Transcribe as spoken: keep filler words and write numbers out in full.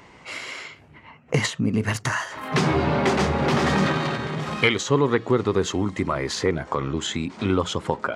es mi libertad. El solo recuerdo de su última escena con Lucy lo sofoca.